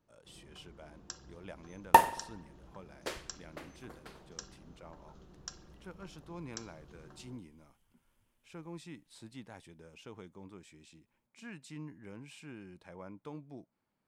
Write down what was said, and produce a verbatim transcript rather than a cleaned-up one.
呃学士班，有两年的、四年的，后来两年制的就停招啊。这二十多年来的经营呢、啊，社工系慈济大学的社会工作学系，至今仍是台湾东部